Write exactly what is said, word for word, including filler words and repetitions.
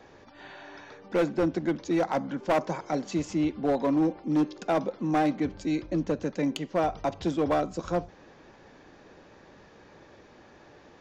بريزيدنت جبتي عبد الفتاح السيسي بوغنو نطاب ماي جبتي انت تتنكفا ابتزوبا زخف